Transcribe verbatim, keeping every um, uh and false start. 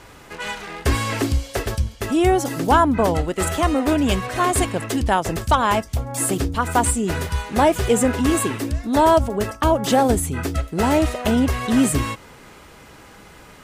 Here's Wambo with his Cameroonian classic of two thousand five, C'est pas facile. Life isn't easy. Love without jealousy. Life ain't easy.